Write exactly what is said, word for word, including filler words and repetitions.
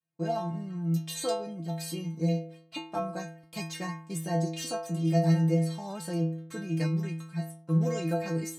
음, 추석은 역시 예, 햇밤과 대추가 있어야지 추석 분위기가 나는데 서서히 분위기가 무르익어 가고 있어요.